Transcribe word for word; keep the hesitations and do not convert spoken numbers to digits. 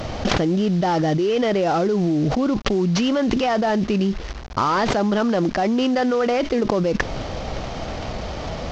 ಸಂಗಿದ್ದಾಗ ಅದೇನರೆ ಅಳುವು ಹುರುಪು ಜೀವಂತಿಕೆ ಅದ ಅಂತೀನಿ. ಆ ಸಂಭ್ರಮ ನಮ್ ಕಣ್ಣಿಂದ ನೋಡೇ ತಿಳ್ಕೊಬೇಕು.